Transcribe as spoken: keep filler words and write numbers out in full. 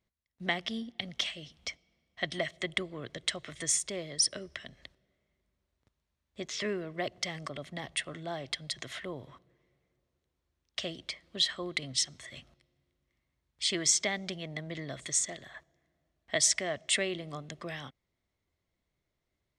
Maggie and Kate had left the door at the top of the stairs open. It threw a rectangle of natural light onto the floor. Kate was holding something. She was standing in the middle of the cellar, her skirt trailing on the ground.